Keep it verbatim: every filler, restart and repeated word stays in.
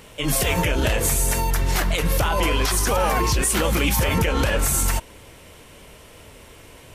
In Fingerless, in fabulous, gorgeous, lovely Fingerless.